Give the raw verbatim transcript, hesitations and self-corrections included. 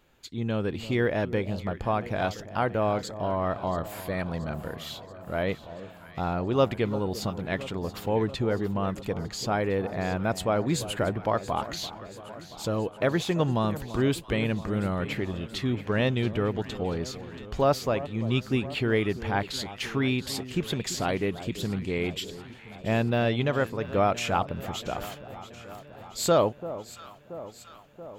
You know that here at Bacon's My Podcast, our dogs are our family members, right? Uh, we love to give them a little something extra to look forward to every month, get them excited, and that's why we subscribe to BarkBox. So every single month, Bruce, Bane, and Bruno are treated to two brand new durable toys, plus like uniquely curated packs of treats. It keeps them excited, keeps them engaged, and uh, you never have to like go out shopping for stuff. So...